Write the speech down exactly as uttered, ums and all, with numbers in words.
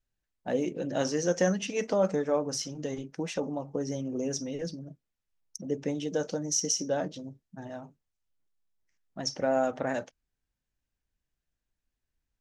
Aí, às vezes até no TikTok eu jogo assim, daí puxa alguma coisa em inglês mesmo, né? Depende da tua necessidade, né? Na real. Mas pra, pra...